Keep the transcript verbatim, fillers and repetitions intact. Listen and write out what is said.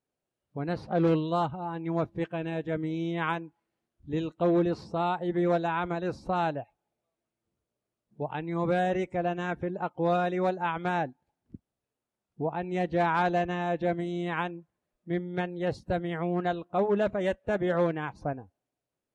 ونسأل الله أن يوفقنا جميعا للقول الصائب والعمل الصالح، وأن يبارك لنا في الأقوال والأعمال، وأن يجعلنا جميعا ممن يستمعون القول فيتبعون أحسنه.